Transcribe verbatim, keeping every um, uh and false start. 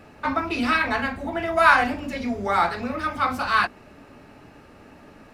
ทำบ้างดีถ้าอย่างนั้นนะกูก็ไม่ได้ว่าอะไรถ้ามึงจะอยู่อ่ะแต่มึงต้องทำความสะอาด